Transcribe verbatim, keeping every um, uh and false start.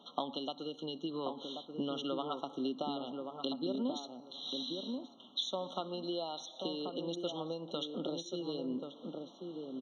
aunque el dato definitivo nos lo van a facilitar el viernes. Son familias que en estos momentos residen